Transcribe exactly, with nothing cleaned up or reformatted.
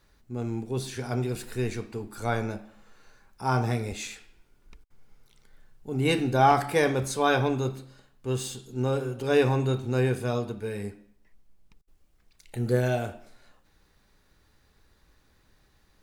mit dem russischen Angriffskrieg auf der Ukraine anhängig. Und jeden Tag kämen zweihundert bis dreihundert neue Fälle dabei. In der